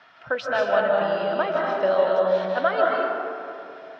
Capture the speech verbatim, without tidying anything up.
person I want to be? Am I fulfilled? Am I